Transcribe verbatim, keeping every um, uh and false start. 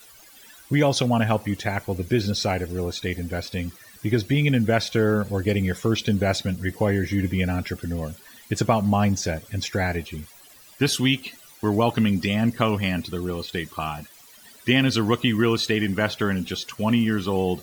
We also want to help you tackle the business side of real estate investing, because being an investor or getting your first investment requires you to be an entrepreneur. It's about mindset and strategy. This week, we're welcoming Dan Cohan to the Real Estate Pod. Dan is a rookie real estate investor and at just twenty years old,